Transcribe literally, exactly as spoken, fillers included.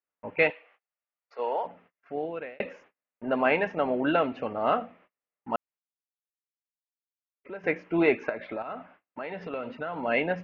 okay, so four X இந்த minus நம்ம உள்ள அமிச்சோம்னா பிளஸ் எக்ஸ் டூ எக்ஸ் ஆக்சுவலா மைனஸ் உள்ள வந்துச்சுன்னா மைனஸ்